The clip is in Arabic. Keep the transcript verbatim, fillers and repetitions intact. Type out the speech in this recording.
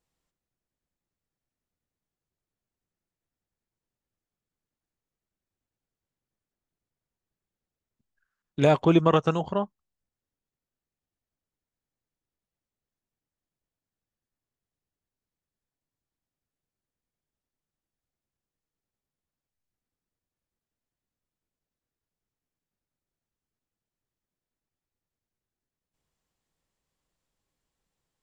لا، قولي مرة أخرى.